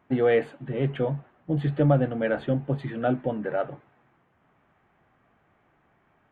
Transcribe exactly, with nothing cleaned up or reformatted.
Ello es, de hecho, un sistema de numeración posicional ponderado.